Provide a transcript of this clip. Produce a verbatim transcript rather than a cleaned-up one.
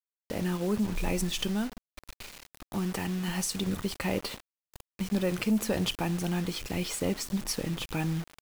mit einer ruhigen und leisen Stimme. Und dann hast du die Möglichkeit, nicht nur dein Kind zu entspannen, sondern dich gleich selbst mit zu entspannen.